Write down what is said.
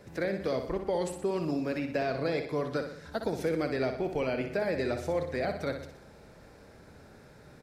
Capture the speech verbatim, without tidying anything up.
Trento ha proposto numeri da record, a conferma della popolarità e della forte attrattività